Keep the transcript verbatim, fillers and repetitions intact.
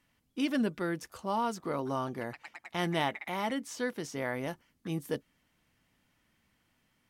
Even the bird's claws grow longer, and that added surface area means that